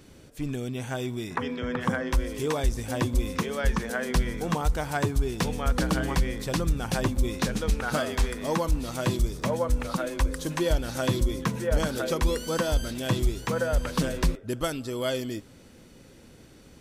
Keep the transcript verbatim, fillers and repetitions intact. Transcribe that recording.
Finoni highway, Finoni highway, Hewa is the highway, Hewa is the highway, Umaka highway, Umaka highway, Shalom na highway, Shalom na highway, Owam na highway, Owam na highway, Chubia na highway, Man, Chobo, what up, and highway, what up, and highway, the banjo, why me?